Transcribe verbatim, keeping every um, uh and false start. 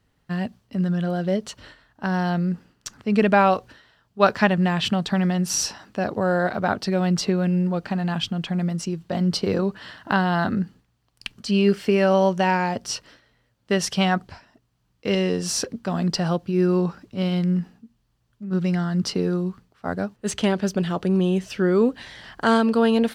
in the middle of it. Um, thinking about what kind of national tournaments that we're about to go into and what kind of national tournaments you've been to. Um, do you feel that this camp is going to help you in moving on to Fargo? This camp has been helping me through um, going into